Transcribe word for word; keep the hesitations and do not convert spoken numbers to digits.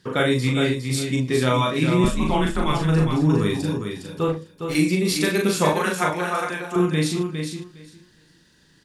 সরকারি জিনিস কিনতে যাওয়া, এই জিনিসগুলো অনেকটা মাঝে মাঝে দূর হয়ে যায়। তো এই জিনিসটাকে তো শহরে থাকলে হয়তো একটু বেশি বেশি